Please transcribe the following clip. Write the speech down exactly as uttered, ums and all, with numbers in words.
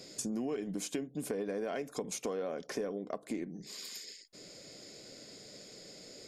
nur in bestimmten Fällen eine Einkommensteuererklärung abgeben.